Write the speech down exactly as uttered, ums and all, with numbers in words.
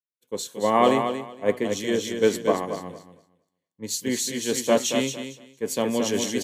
schváli, aj keď žiješ bez bázne. Myslíš si, že stačí, keď sa môžeš